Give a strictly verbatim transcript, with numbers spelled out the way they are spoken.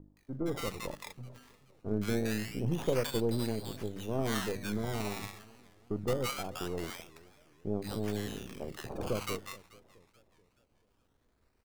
to do a quarterback. And then you know, he set up the way he wants to just run, but now it does operate. You know what I'm saying? Like separate.